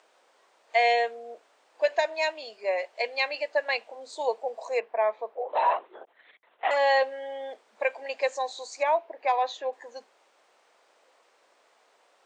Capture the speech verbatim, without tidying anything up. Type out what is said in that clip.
Um, quanto à minha amiga, a minha amiga também começou a concorrer para a faculdade, um, para comunicação social, porque ela achou que de